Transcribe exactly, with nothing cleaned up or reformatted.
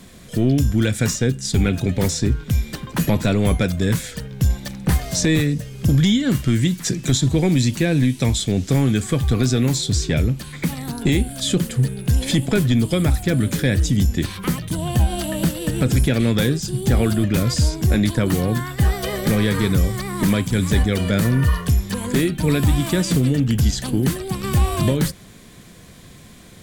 Pro, boule à facettes, semelle compensée, pantalon à pattes def. C'est oublier un peu vite que ce courant musical eut en son temps une forte résonance sociale et, surtout, fit preuve d'une remarquable créativité. Patrick Hernandez, Carol Douglas, Anita Ward, Gloria Gaynor et Michael Zager Band, et pour la dédicace au monde du disco, Boys